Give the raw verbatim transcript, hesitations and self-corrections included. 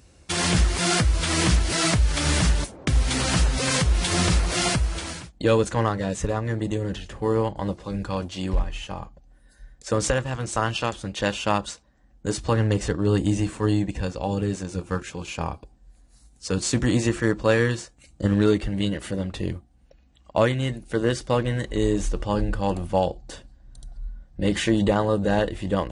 Yo, what's going on, guys? Today I'm going to be doing a tutorial on the plugin called G U I Shop. So instead of having sign shops and chest shops, this plugin makes it really easy for you because all it is is a virtual shop. So it's super easy for your players and really convenient for them too. All you need for this plugin is the plugin called Vault. Make sure you download that if you don't